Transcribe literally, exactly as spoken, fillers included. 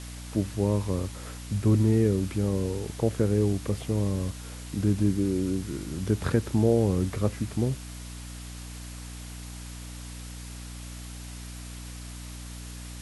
pouvoir euh, donner euh, ou bien euh, conférer aux patients euh, des, des- des- des traitements euh, gratuitement.